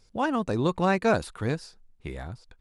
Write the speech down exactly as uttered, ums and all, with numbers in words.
"Why don't they look like us, Chris?" he asked.